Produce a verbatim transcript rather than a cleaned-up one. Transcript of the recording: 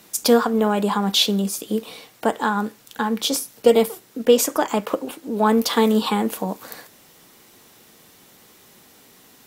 still have no idea how much she needs to eat, but um, I'm just gonna, basically I put one tiny handful